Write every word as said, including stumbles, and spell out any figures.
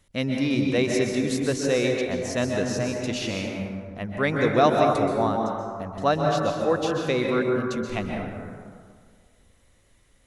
Indeed, they seduce the sage and send the saint to shame, and bring the wealthy to want, and plunge the fortune-favored into penury.